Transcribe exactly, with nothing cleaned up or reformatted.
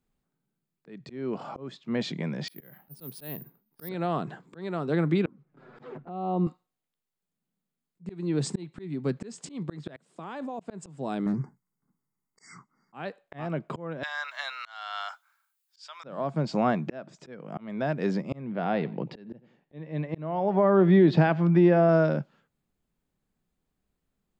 They do host Michigan this year. That's what I'm saying. Bring it on. Bring it on. They're going to beat them. Um, giving you a sneak preview, but this team brings back five offensive linemen. I and a quarter and and uh, some of their offensive line depth too. I mean, that is invaluable. To in in, in all of our reviews, half of the uh,